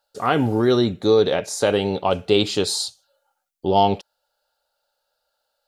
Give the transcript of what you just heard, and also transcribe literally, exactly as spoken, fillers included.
I'm really good at setting audacious long